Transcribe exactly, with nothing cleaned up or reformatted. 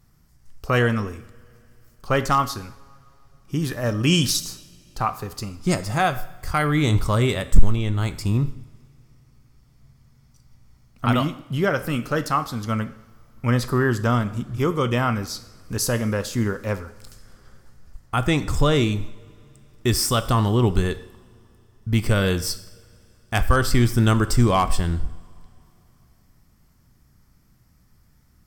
player in the league. Klay Thompson, he's at least top fifteen. Yeah, to have Kyrie and Klay at twenty and nineteen. I, I mean, you, you got to think Klay Thompson's going to, when his career's done, he, he'll go down as the second best shooter ever. I think Klay is slept on a little bit because at first he was the number two option.